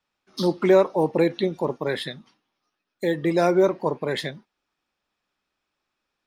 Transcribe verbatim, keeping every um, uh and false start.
Nuclear Operating Corporation, a Delaware corporation.